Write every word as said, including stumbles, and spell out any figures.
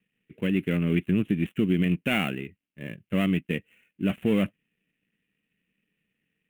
quelli che erano ritenuti disturbi mentali eh, tramite la foratura